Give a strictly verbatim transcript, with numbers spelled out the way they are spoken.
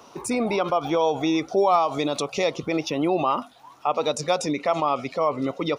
Vitimbi ambavyo vilikuwa vinatokea kipindi cha nyuma hapa katikati ni kama vikawa vimekuja